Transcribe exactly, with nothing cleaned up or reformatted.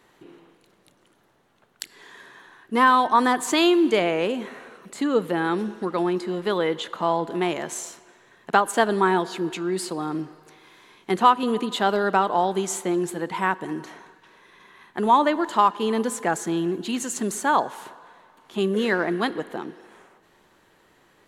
Now, on that same day, two of them were going to a village called Emmaus, about seven miles from Jerusalem, and talking with each other about all these things that had happened. And while they were talking and discussing, Jesus himself came near and went with them.